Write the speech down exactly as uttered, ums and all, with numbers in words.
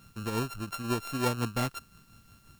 those which you will see on the back